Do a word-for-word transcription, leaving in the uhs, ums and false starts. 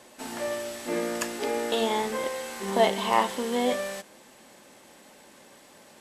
and put half of it